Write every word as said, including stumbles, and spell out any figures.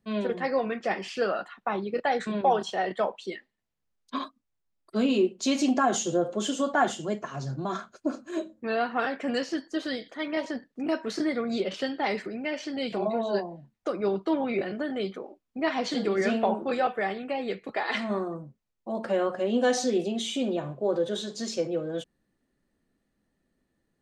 嗯，就是他给我们展示了他把一个袋鼠抱起来的照片。啊，可以接近袋鼠的，不是说袋鼠会打人吗？没有，好像可能是就是它应该是应该不是那种野生袋鼠，应该是那种就是哦，动有动物园的那种，应该还是有是已人保护，经要不然应该也不敢。嗯，OK OK，应该是已经驯养过的，就是之前有人